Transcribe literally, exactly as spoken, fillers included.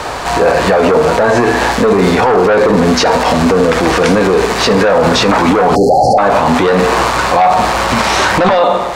呃要用的，但是那个以后我再跟你们讲红灯的部分，那个现在我们先不用，我就把它放在旁边，好吧？那么